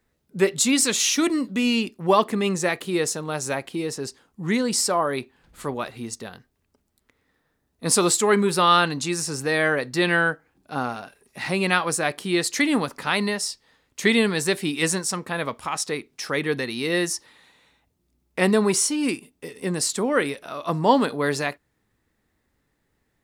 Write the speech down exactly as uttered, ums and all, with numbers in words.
that Jesus shouldn't be welcoming Zacchaeus unless Zacchaeus is really sorry for what he's done. And so the story moves on, and Jesus is there at dinner, uh, hanging out with Zacchaeus, treating him with kindness, treating him as if he isn't some kind of apostate traitor that he is. And then we see in the story a, a moment where Zacchaeus